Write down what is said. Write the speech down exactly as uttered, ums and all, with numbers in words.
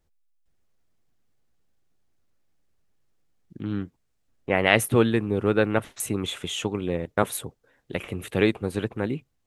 امم يعني عايز تقول لي ان الرضا النفسي مش في الشغل نفسه، لكن في طريقة نظرتنا ليه؟